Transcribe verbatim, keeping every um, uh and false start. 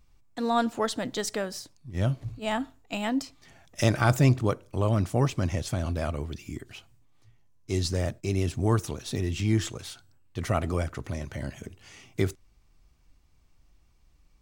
And law enforcement just goes, yeah. Yeah, and? And I think what law enforcement has found out over the years is that it is worthless, it is useless to try to go after Planned Parenthood. If